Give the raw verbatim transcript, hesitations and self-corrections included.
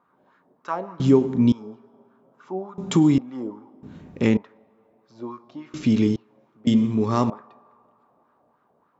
Tan Yeok Nee, Foo Tui Liew, and Zulkifli bin Muhammad.